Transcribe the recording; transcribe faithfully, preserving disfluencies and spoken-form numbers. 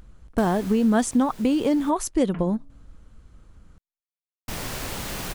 But we must not be inhospitable.